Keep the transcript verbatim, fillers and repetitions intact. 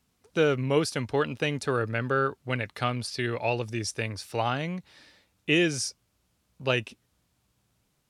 The most important thing to remember when it comes to all of these things flying is, like